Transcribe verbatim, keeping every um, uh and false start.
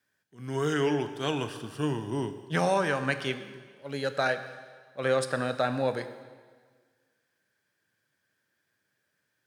No ei ollut tällaista. Joo, joo, mekin oli jotain, oli ostanut jotain muovi